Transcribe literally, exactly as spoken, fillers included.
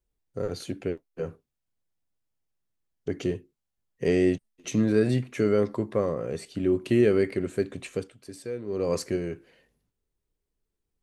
Ah, super. Ok. Et tu nous as dit que tu avais un copain. Est-ce qu'il est OK avec le fait que tu fasses toutes ces scènes ou alors est-ce que...